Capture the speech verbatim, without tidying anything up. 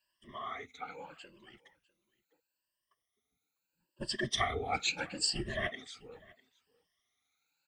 My tie watch of the week. That's a good tie watch. I can see that.